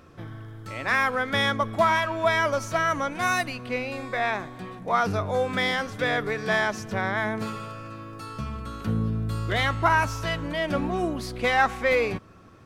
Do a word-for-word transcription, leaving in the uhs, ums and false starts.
And I remember quite well the summer night he came back was the old man's very last time. Grandpa sitting in the Moose Cafe